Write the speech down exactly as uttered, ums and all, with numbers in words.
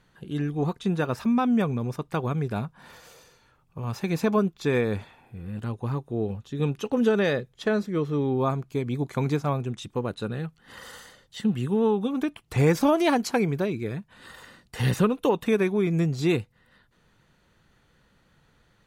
일구 확진자가 삼만 명 넘어섰다고 합니다. 어, 세계 세 번째라고 하고 지금 조금 전에 최한수 교수와 함께 미국 경제 상황 좀 짚어봤잖아요. 지금 미국은 근데 또 대선이 한창입니다. 이게 대선은 또 어떻게 되고 있는지